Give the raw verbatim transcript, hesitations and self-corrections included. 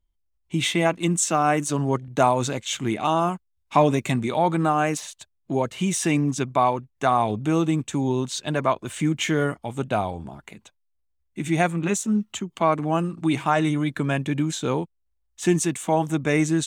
He shared insights on what DAOs actually are, how they can be organized, what he thinks about DAO building tools, and about the future of the DAO market. If you haven't listened to part one, we highly recommend to do so, since it formed the basis